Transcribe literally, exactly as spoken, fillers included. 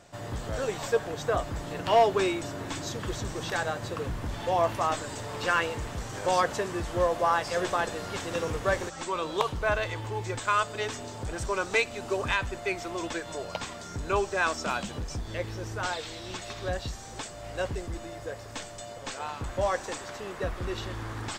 Really simple stuff. And always super, super shout out to the Bar Father, Giant, bartenders worldwide, everybody that's getting it on the regular. You're going to look better, improve your confidence, and it's going to make you go after things a little bit more. No downside to this. Exercise relieves stress. Nothing relieves exercise. Bartenders, team definition.